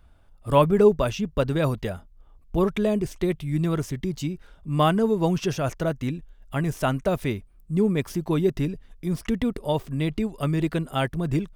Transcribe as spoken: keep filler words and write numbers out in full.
रॉबिडौपाशी पदव्या होत्या, Portland state युनिव्हर्सिटीची मानववंशशास्त्रातील आणि सांता फे, न्यू मेक्सिको येथील इन्स्टिट्यूट ऑफ नेटिव्ह अमेरिकन आर्टमधील